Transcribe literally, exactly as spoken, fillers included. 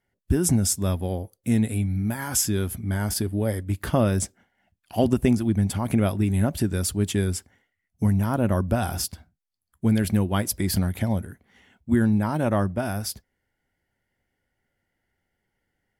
business level in a massive, massive way, because all the things that we've been talking about leading up to this, which is we're not at our best when there's no white space in our calendar. We're not at our best